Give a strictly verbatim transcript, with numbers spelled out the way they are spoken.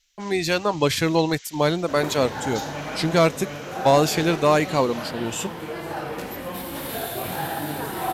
kullanmayacağından başarılı olma ihtimalin de bence artıyor. Çünkü artık bazı şeyleri daha iyi kavramış oluyorsun.